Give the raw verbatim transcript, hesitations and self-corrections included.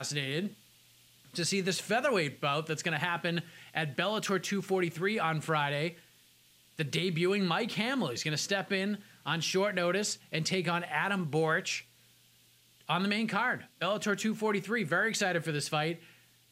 fascinated to see this featherweight bout that's going to happen at Bellator two forty-three on Friday. The debuting Mike Hamlin is going to step in on short notice and take on Adam Borics on the main card. Bellator two forty-three. Very excited for this fight.